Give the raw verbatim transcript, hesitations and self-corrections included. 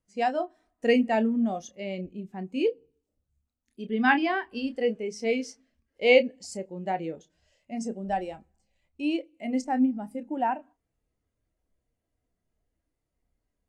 treinta alumnos en infantil y primaria y treinta y seis en secundarios, en secundaria. Y en esta misma circular